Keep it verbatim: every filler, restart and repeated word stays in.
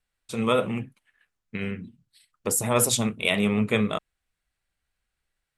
عشان بقى مم. بس احنا بس عشان يعني ممكن